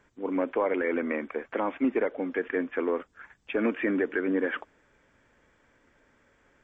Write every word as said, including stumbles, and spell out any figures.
următoarele elemente. Transmiterea competențelor ce nu țin de prevenirea